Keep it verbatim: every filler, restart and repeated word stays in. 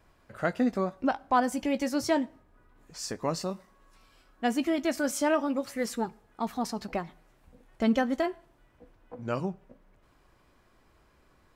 Craqué, toi? Bah, par la sécurité sociale. C'est quoi ça? La sécurité sociale rembourse les soins, en France en tout cas. T'as une carte vitale? Non.